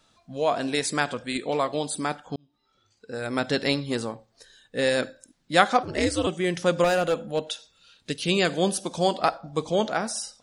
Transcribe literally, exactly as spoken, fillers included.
hvor en les met at vi alla gåns met kom med det enghäser. Jag har en äser att vi inte förbereda vad det kinga gåns bekannt bekannt är